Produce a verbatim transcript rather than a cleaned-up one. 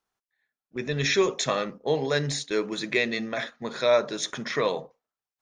Within a short time, all Leinster was again in MacMurchada's control.